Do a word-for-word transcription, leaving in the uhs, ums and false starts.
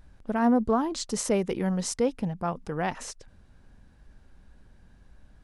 but I'm obliged to say that you're mistaken about the rest.